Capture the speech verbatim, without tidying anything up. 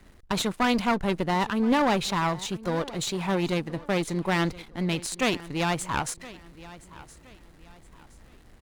I shall find help over there, I know I shall, she thought as she hurried over the frozen ground and made straight for the ice house.